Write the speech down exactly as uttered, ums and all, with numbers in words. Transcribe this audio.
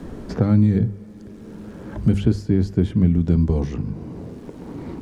stanie. My wszyscy jesteśmy ludem Bożym.